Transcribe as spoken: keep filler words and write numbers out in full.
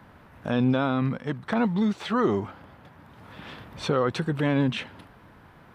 and um, it kind of blew through. So I took advantage